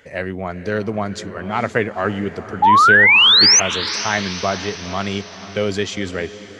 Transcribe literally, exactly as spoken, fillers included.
Everyone, they're the ones who are not afraid to argue with the producer because of time and budget and money, those issues right